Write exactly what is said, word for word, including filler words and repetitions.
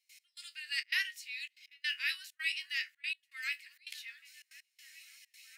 a little bit of that attitude, and that I was right in that range where I could reach him.